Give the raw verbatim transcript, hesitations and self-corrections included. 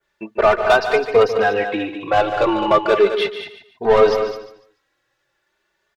Broadcasting personality Malcolm Muggeridge was